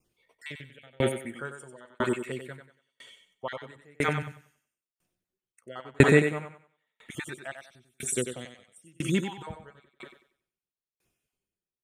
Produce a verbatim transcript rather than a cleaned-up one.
David John was to be hurt, so why would they take him? Why would they take him? Why would they take him? Because it actually fits their plans. People don't really